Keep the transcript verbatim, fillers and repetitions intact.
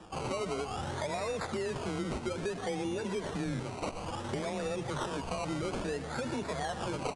However, allowing schools to be subject to religious views, the only emphasis on most that could be to happen